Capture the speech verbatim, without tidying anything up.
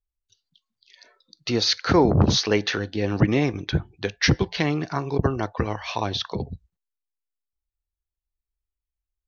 The school was later again renamed the Triple Cane Anglo-Vernacular High School.